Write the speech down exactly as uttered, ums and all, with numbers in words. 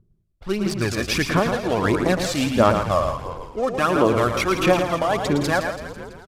Please visit Shekinah Glory F C dot com or download our church app from iTunes app.